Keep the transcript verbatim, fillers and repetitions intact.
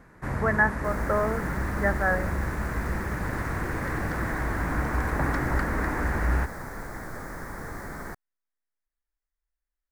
Buenas fotos, ya saben.